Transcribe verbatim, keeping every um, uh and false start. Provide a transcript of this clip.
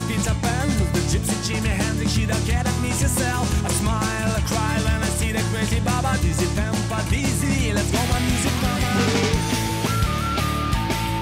Peter Pan with the gypsy Jimi Hendrix, she don't care, that means you sell. I smile, I cry when I see the crazy Baba. Dizzy Pampa, dizzy, let's go my music mama.